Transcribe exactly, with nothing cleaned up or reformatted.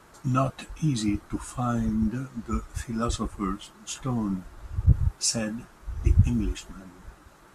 "Not easy to find the philosopher's stone," said the Englishman.